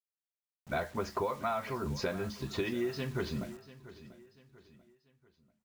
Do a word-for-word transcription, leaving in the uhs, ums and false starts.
Mack was court-martialed and sentenced to two years imprisonment.